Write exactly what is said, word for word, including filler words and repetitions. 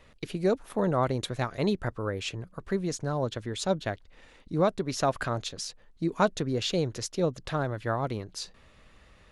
If you go before an audience without any preparation or previous knowledge of your subject, you ought to be self-conscious. You ought to be ashamed to steal the time of your audience.